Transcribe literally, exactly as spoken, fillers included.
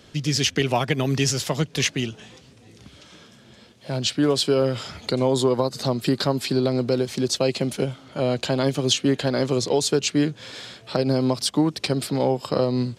Wie dieses Spiel wahrgenommen, dieses verrückte Spiel? Ja, ein Spiel, was wir genauso erwartet haben. Viel Kampf, viele lange Bälle, viele Zweikämpfe. Äh, kein einfaches Spiel, kein einfaches Auswärtsspiel. Heidenheim macht's gut, kämpfen auch ähm,